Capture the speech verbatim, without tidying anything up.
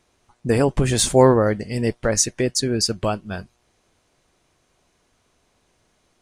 The hill pushes forward in a precipitous abutment.